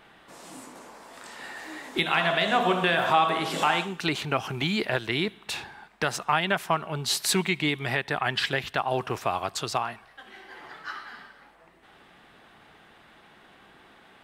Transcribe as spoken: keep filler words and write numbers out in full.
In einer Männerrunde habe ich eigentlich noch nie erlebt, dass einer von uns zugegeben hätte, ein schlechter Autofahrer zu sein.